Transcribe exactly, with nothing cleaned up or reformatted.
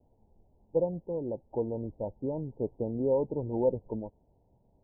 Pronto la colonización se extendió a otros lugares como